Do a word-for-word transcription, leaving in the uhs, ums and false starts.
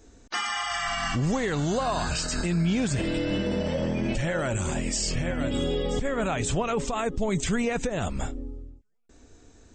We're lost in music. Paradise. Paradise. Paradise one oh five point three F M.